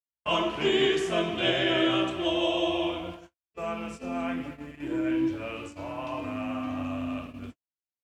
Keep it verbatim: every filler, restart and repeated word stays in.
On Christendale at morn, then sang the angels all.